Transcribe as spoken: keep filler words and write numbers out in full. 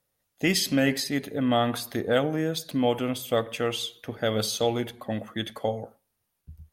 This makes it amongst the earliest modern structures to have a solid concrete core.